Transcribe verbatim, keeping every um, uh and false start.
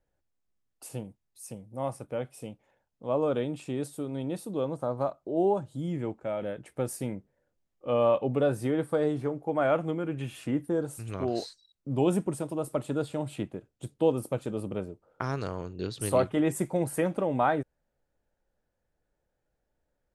Sim, sim. Nossa, pior que sim. Valorant, isso, no início do ano tava horrível, cara. Tipo assim, ah, o Brasil ele foi a região com o maior número de cheaters. Tipo, Nossa. doze por cento das partidas tinham cheater. De todas as partidas do Brasil. Ah, não, Deus me Só livre. que eles se concentram mais.